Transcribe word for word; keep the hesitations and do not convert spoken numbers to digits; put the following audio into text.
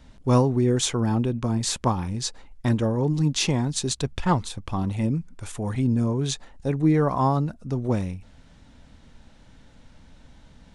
Well, we are surrounded by spies, and our only chance is to pounce upon him before he knows that we are on the way.